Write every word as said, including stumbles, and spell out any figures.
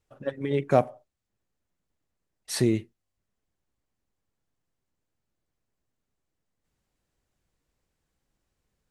El minicap, sí.